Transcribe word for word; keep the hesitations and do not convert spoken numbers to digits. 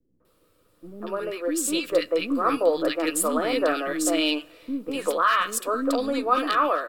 And when they received it, they grumbled against the landowner, saying, "These last worked only one hour,